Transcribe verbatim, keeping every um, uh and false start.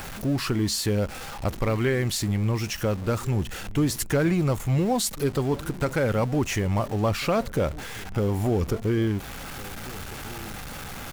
откушались, отправляемся немножечко отдохнуть. То есть Калинов мост — это вот такая рабочая лошадка, вот.